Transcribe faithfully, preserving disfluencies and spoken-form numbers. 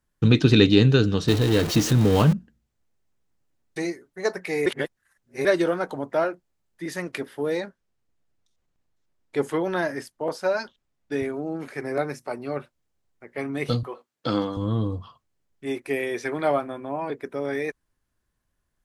Son mitos y leyendas, no sé si allá existe el Moan. Sí, fíjate que la Llorona como tal, dicen que fue, que fue una esposa de un general español acá en Ah, México ah, y que según abandonó y que todo eso.